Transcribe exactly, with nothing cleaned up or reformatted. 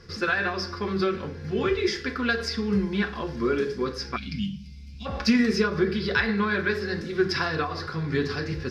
drei rauskommen soll, obwohl die Spekulationen mehr auf World at War zwei liegen. Ob dieses Jahr wirklich ein neuer Resident Evil Teil rauskommen wird, halte ich für